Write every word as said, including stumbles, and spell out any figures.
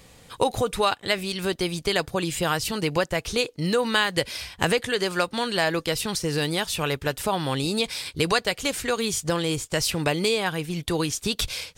Au Crotoy, la ville veut éviter la prolifération des boîtes à clés nomades. Avec le développement de la location saisonnière sur les plateformes en ligne, les boîtes à clés fleurissent dans les stations balnéaires et villes touristiques.